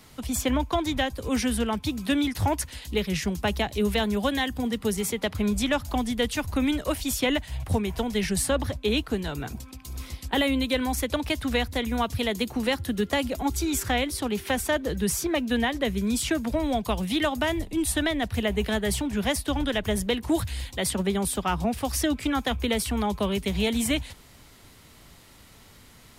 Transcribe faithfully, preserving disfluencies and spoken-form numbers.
officiellement candidate aux Jeux Olympiques deux mille trente. Les régions PACA et Auvergne-Rhône-Alpes ont déposé cet après-midi leur candidature commune officielle, promettant des Jeux sobres et économes. À la une également, cette enquête ouverte à Lyon après la découverte de tags anti-Israël sur les façades de six McDonald's à Vénissieux, Bron ou encore Villeurbanne, une semaine après la dégradation du restaurant de la place Bellecour. La surveillance sera renforcée, aucune interpellation n'a encore été réalisée.